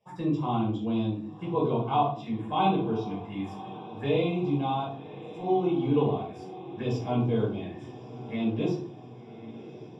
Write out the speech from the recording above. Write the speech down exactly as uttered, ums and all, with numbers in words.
Oftentimes when people go out to find the person of peace, they do not fully utilize this unfair advantage. And this